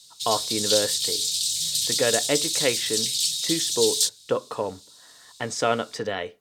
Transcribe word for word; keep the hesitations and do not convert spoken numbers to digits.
after university. So go to education to sport dot com and sign up today.